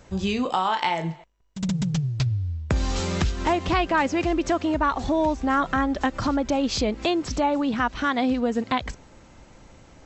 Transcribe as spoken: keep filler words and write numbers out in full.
U R M. Okay guys, we're going to be talking about halls now and accommodation. In today we have Hannah, who was an ex